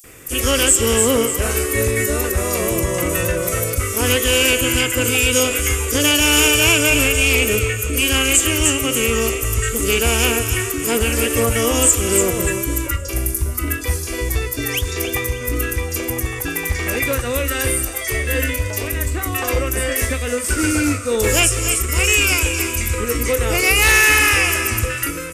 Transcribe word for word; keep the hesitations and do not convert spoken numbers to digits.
Mi corazón para que tú me has perdido, llorará haber venido, mira de qué motivo sufrirás haberme conocido. Ahí cuando bailas, buenas chavos, cabrones, sacaloncito. ¡María!